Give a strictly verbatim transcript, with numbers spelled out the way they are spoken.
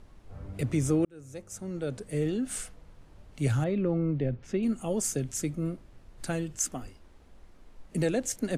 Episode sechshundertelf Die Heilung der zehn Aussätzigen Teil zwei. In der letzten Episode